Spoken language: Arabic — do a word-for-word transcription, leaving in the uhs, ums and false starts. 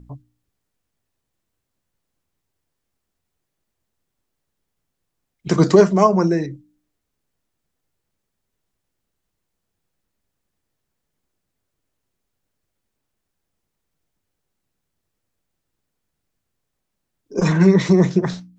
انت كنت واقف معاهم ولا ايه؟